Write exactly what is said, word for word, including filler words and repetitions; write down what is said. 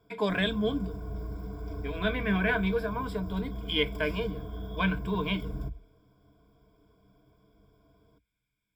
recorrer el mundo. Uno de mis mejores amigos se llama José Antonio y está en ella. Bueno, estuvo en ella.